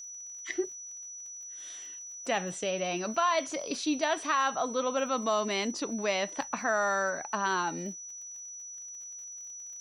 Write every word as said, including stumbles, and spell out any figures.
Devastating. But she does have a little bit of a moment with her, um,